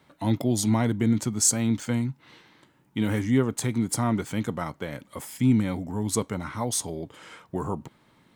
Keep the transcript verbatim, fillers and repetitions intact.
uncles might have been into the same thing. You know, have you ever taken the time to think about that? A female who grows up in a household where her